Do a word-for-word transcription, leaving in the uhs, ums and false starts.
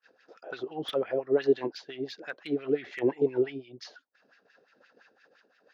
has also held residencies at Evolution in Leeds.